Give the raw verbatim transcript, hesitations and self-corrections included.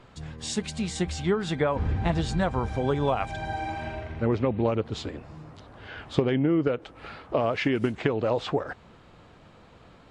sixty-six years ago and has never fully left. There was no blood at the scene, so they knew that uh, she had been killed elsewhere.